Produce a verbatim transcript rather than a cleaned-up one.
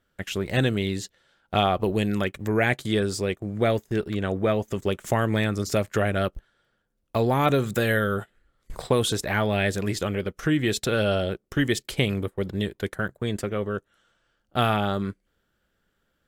actually enemies. Uh, but when like Varakia's like wealth, you know, wealth of like farmlands and stuff dried up, a lot of their closest allies, at least under the previous uh previous king before the new the current queen took over, um,